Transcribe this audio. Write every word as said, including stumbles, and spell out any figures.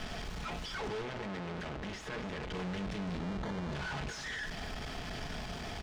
Juega de mediocampista y actualmente milita en el Ajax.